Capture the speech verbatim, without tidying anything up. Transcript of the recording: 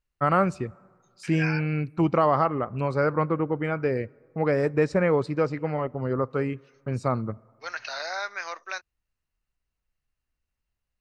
ganancia Claro. sin tú trabajarla. No sé de pronto tú qué opinas de, como que de, de ese negocito así como, como yo lo estoy pensando. Bueno, está mejor planteado.